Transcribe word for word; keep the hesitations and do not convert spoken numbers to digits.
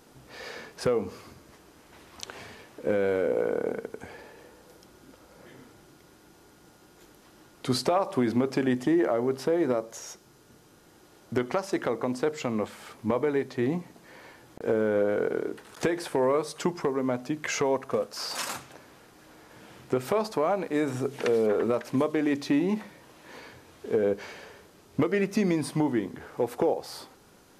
So, uh, to start with motility, I would say that the classical conception of mobility uh, takes for us two problematic shortcuts. The first one is uh, that mobility, uh, mobility means moving, of course.